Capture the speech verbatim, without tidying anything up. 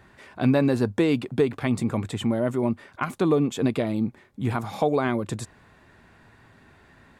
And then there's a big, big painting competition where everyone, after lunch and a game, you have a whole hour to